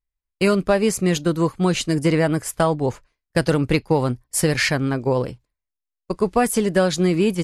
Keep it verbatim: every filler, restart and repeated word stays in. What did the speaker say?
И он повис между двух мощных деревянных столбов, к которым прикован совершенно голый. Покупатели должны видеть,